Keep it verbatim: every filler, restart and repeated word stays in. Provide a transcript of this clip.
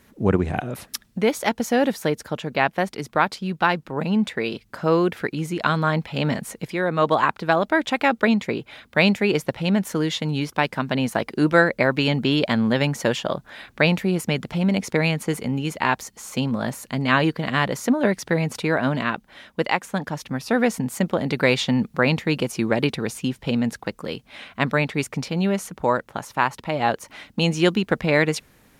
What do we have? This episode of Slate's Culture Gabfest is brought to you by Braintree, code for easy online payments. If you're a mobile app developer, check out Braintree. Braintree is the payment solution used by companies like Uber, Airbnb, and Living Social. Braintree has made the payment experiences in these apps seamless, and now you can add a similar experience to your own app. With excellent customer service and simple integration, Braintree gets you ready to receive payments quickly. And Braintree's continuous support plus fast payouts means you'll be prepared as